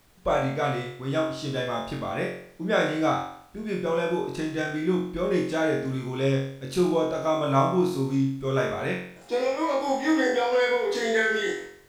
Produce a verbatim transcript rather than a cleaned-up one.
ပါတီကနေဝင်ရောက်ရှင်ပြိုင်မှာဖြစ်ပါတယ်။ဦးမြလင်းကပြုပြင်ပြောင်းလဲဖို့အချိန်တန်ပြီလို့ပြောနေကြတဲ့သူတွေကိုလည်းအချို့ဘောတက္ကမလောင်းဖို့ဆိုပြီးပြောလိုက်ပါတယ်။ကျွန်တော်တို့အခုပြုပြင်ပြောင်းလဲဖို့အချိန်တန်ပြီ